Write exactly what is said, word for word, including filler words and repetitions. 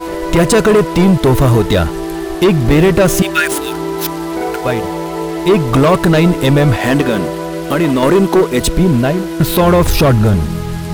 त्याच्याकडे तीन तोफा होत्या, एक Beretta C by four wide, एक Glock nine M M handgun आणि Norinco H P nine sword of shotgun.